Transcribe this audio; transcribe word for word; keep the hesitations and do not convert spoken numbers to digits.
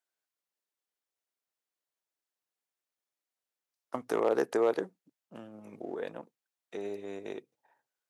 ¿Te vale? ¿Te vale? Mm, bueno, eh,